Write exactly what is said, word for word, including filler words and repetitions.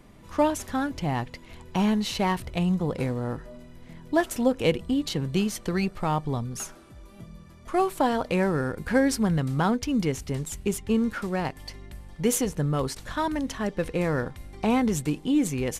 cross-contact, and shaft angle error. Let's look at each of these three problems. Profile error occurs when the mounting distance is incorrect. This is the most common type of error and is the easiest